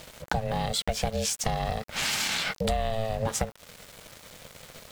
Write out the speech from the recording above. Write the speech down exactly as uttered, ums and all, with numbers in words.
comme spécialiste de Marcel.